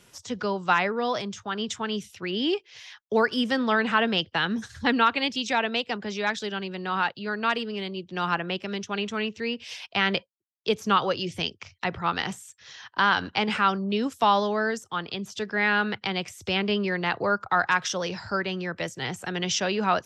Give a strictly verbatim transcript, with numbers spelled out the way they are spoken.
to go viral in twenty twenty-three, or even learn how to make them. I'm not going to teach you how to make them because you actually don't even know how, you're not even going to need to know how to make them in twenty twenty-three. And it's not what you think, I promise. Um, and how new followers on Instagram and expanding your network are actually hurting your business. I'm going to show you how it's